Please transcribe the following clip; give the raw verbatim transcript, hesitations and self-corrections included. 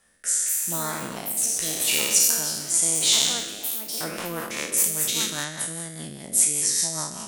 Smallness, pictures, conversation, or portraits in which he finds winning and sees form.